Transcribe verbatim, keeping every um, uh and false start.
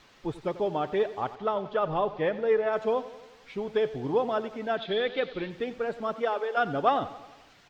પુસ્તકો માટે આટલા ઊંચા ભાવ કેમ લઈ રહ્યા છો? શું તે પૂર્વ માલિકીના છે કે પ્રિન્ટિંગ પ્રેસમાંથી આવેલા નવા?